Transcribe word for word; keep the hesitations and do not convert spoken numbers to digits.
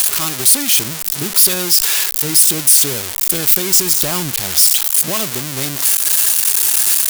conversation, Luke says they stood still, their faces downcast. One of them, named